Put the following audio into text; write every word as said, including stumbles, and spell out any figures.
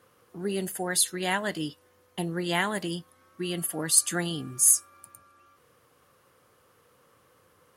reinforce reality, and reality reinforce dreams.